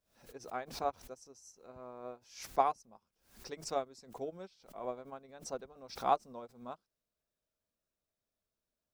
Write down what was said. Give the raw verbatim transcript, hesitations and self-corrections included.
ist einfach, dass es äh, Spaß macht. Klingt zwar ein bisschen komisch, aber wenn man die ganze Zeit immer nur Straßenläufe macht,